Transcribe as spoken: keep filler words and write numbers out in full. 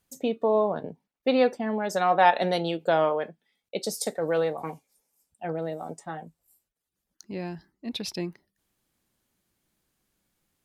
people and video cameras and all that. And then you go, and it just took a really long, a really long time. Yeah. Interesting.